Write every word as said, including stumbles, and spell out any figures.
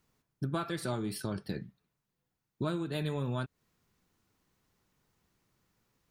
The butter's always salted. Why would anyone want